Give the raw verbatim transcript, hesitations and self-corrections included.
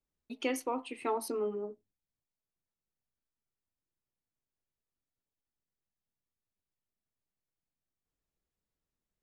Quel sport tu fais en ce moment?